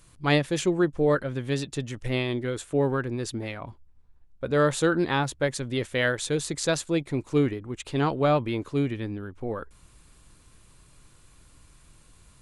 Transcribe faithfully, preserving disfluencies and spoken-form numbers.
My official report of the visit to Japan goes forward in this mail, but there are certain aspects of the affair so successfully concluded which cannot well be included in the report.